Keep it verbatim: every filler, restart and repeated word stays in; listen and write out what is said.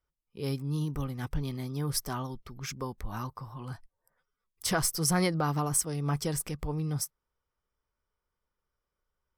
Jej dní boli naplnené neustálou túžbou po alkohole. Často zanedbávala svoje materské povinnosti.